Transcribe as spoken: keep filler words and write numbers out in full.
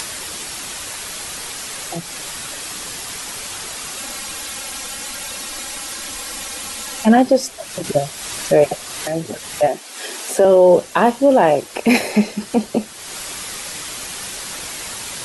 Can I just, yeah, sorry, yeah. So I feel like